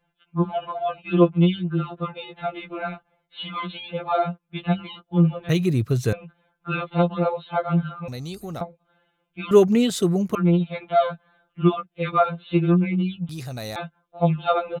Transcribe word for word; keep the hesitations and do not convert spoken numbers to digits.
थागिरिफोरजों गोरोबनायनि उनाव इउर'पनि सुबुंफोरनि हेंथा लुट एबा सिग्रोमनायनि गिहोनाया खम जालांनो